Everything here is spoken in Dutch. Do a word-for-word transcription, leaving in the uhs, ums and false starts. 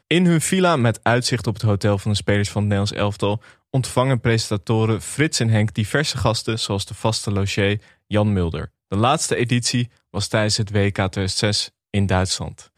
In hun villa met uitzicht op het hotel van de spelers van het Nederlands elftal ontvangen presentatoren Frits en Henk diverse gasten zoals de vaste logier Jan Mulder. De laatste editie was tijdens het W K tweeduizend zes in Duitsland.